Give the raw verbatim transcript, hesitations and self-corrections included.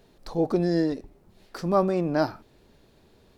遠くにクマもいんな。